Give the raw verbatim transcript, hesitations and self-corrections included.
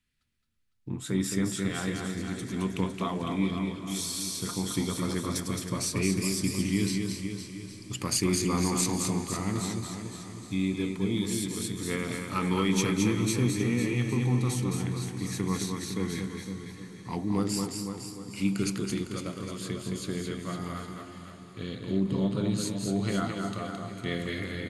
uns seiscentos reais, acredito que no total ali você consiga fazer bastante passeio nesses cinco dias. Os passeios lá não são tão caros. E depois, se você quiser à noite ali, você vê, é por conta sua. O que você gosta de ver? Algumas dicas que eu tenho para dar para você, para você levar é, ou dólares ou reais, tá? Que é